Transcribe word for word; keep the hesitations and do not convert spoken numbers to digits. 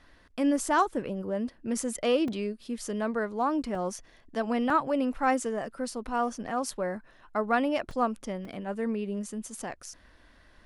In the south of England, Missus A. Dew keeps a number of longtails that, when not winning prizes at Crystal Palace and elsewhere, are running at Plumpton and other meetings in Sussex.